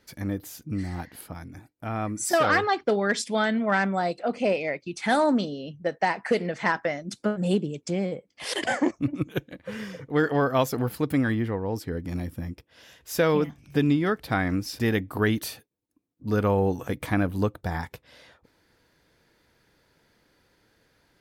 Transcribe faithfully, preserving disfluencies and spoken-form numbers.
And it's not fun. Um, so, so I'm like the worst one where I'm like, okay, Eric, you tell me that that couldn't have happened, but maybe it did. we're, we're also, we're flipping our usual roles here again, I think. So yeah. The New York Times did a great little, like, kind of look back.